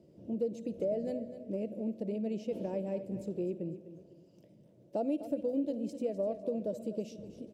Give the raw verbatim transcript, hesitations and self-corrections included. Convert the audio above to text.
um den Spitälern mehr unternehmerische Freiheiten zu geben. Damit verbunden ist die Erwartung, dass die